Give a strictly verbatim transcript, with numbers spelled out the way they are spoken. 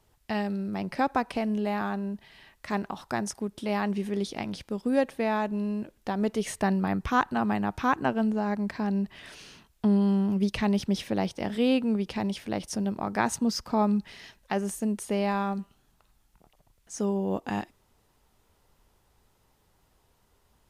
ähm, meinen Körper kennenlernen, kann auch ganz gut lernen, wie will ich eigentlich berührt werden, damit ich es dann meinem Partner, meiner Partnerin sagen kann. Wie kann ich mich vielleicht erregen, wie kann ich vielleicht zu einem Orgasmus kommen. Also es sind sehr so äh,